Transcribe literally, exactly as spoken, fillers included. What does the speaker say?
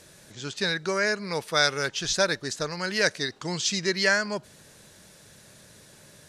che sostiene il governo, far cessare questa anomalia che consideriamo